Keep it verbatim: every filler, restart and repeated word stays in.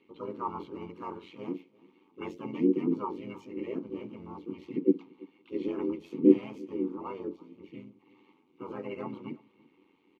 Republicanos Unitários chefe, mas também temos a usina segredo dentro do nosso município, que gera muito C B S, tem royalties, enfim, nós agregamos muito.